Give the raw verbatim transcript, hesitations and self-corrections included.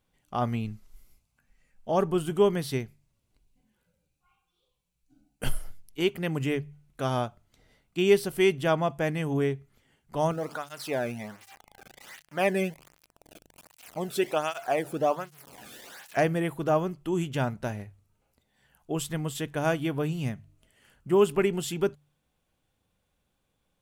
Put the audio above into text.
آمین۔ اور بزرگوں میں سے ایک نے مجھے کہا کہ یہ سفید جامہ پہنے ہوئے کون اور کہاں سے آئے ہیں؟ میں نے ان سے کہا اے خداوند اے میرے خداوند تو ہی جانتا ہے۔ اس نے مجھ سے کہا یہ وہی ہیں جو اس بڑی مصیبت